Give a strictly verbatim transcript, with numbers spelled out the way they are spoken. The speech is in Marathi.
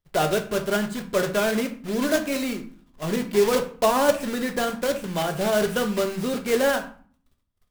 कागदपत्रांची पडताळणी पूर्ण केली आणि केवळ पाच मिनिटांतच माझा अर्ज मंजूर केला.